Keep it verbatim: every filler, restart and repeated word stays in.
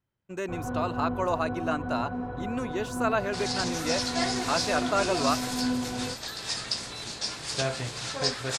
ಮುಂದೆ ನಿಮ್ ಸ್ಟಾಲ್ ಹಾಕೊಳ್ಳೋ ಹಾಗಿಲ್ಲ ಅಂತ ಇನ್ನೂ ಎಷ್ಟ್ ಸಲ ಹೇಳ್ಬೇಕು ನಾನ್ ನಿಮ್ಗೆ? ಭಾಷೆ ಅರ್ಥ ಆಗಲ್ವಾ?